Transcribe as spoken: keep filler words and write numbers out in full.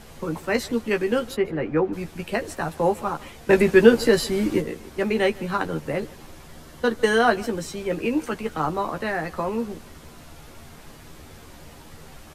på en frisk. Nu bliver vi nødt til, eller jo, vi, vi kan starte forfra, men vi bliver nødt til at sige, øh, jeg mener ikke, vi har noget valg. Så er det bedre ligesom at sige, jamen inden for de rammer, og der er kongehuset